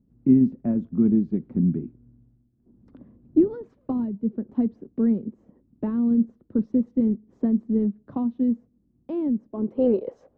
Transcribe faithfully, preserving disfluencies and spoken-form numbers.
is as good as it can be. You list five different types of brains: balanced, persistent, sensitive, cautious, and spontaneous.